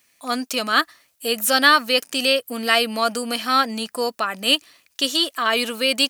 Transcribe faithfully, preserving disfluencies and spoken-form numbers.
अन्त्यमा, एकजना व्यक्तिले उनलाई मधुमेह निको पार्ने केही आयुर्वेदिक